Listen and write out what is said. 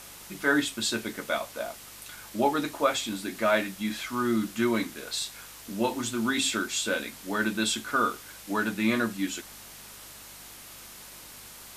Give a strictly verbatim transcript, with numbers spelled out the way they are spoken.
Be very specific about that. What were the questions that guided you through doing this? What was the research setting? Where did this occur? Where did the interviews occur?